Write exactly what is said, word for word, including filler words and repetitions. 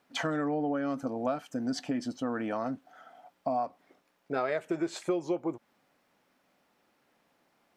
turn it all the way on to the left. In this case, it's already on. Uh, now, after this fills up with